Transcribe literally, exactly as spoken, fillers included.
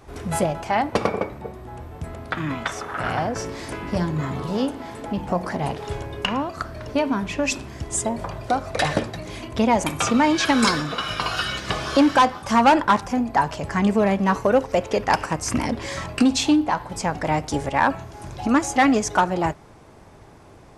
Z-ը, այսպես, հիանալի, մի փոքր այլ աղ և անշուշտ սև պղպեղ։ Գերազանց, հիմա ինչ եմ անում։ Իմ թավան արդեն տաք է, քանի որ այդ նախորոք պետք է տաքացնել, միջին տաքության կրակի վրա։ Հիմա սրան ես կավելա